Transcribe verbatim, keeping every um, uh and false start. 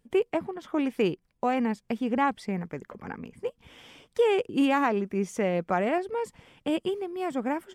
τι έχουν ασχοληθεί. Ο ένας έχει γράψει ένα παιδικό παραμύθι και η άλλη της ε, παρέας μας ε, είναι μια ζωγράφος